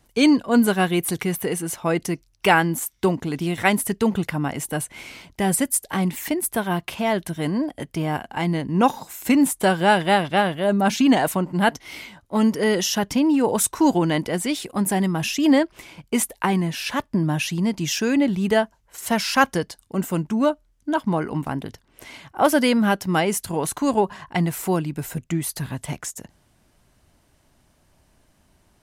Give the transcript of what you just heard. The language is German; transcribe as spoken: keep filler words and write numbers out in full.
In unserer Rätselkiste ist es heute ganz dunkel. Die reinste Dunkelkammer ist das. Da sitzt ein finsterer Kerl drin, der eine noch finsterere Maschine erfunden hat. Und äh, Schatenio Oscuro nennt er sich. Und seine Maschine ist eine Schattenmaschine, die schöne Lieder verschattet und von Dur nach Moll umwandelt. Außerdem hat Maestro Oscuro eine Vorliebe für düstere Texte.